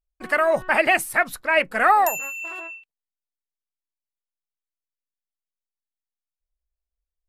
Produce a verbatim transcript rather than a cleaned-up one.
करो, पहले सब्सक्राइब करो।